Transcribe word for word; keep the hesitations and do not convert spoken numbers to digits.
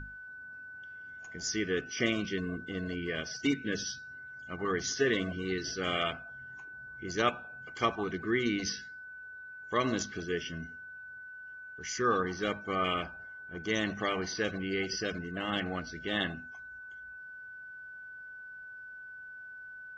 You can see the change in, in the uh, steepness of where he's sitting. He is uh, he's up a couple of degrees from this position for sure. He's up uh, again probably seventy-eight, seventy-nine once again.